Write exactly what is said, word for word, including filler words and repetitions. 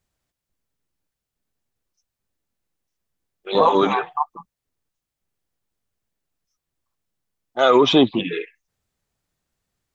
Ya öyle. Ha, o şekilde.